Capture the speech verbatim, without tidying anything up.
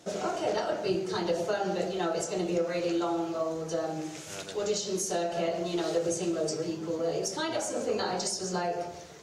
Okay, that would be kind of fun, but you know, it's going to be a really long old um, audition circuit, and you know, they'll be seeing loads of people. It was kind of something that I just was like,